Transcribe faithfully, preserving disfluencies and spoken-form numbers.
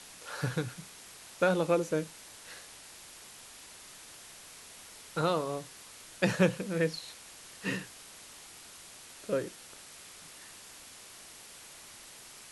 سهلة خالص اهي. اه اه. ماشي. طيب.